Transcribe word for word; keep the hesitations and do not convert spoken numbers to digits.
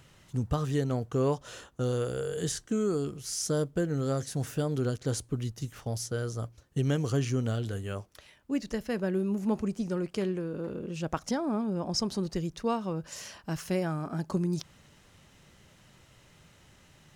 qui nous parviennent encore. Euh, est-ce que ça appelle une réaction ferme de la classe politique française, et même régionale d'ailleurs ? Oui, tout à fait. Ben, le mouvement politique dans lequel euh, j'appartiens, hein, Ensemble sur nos territoires, euh, a fait un, un communiqué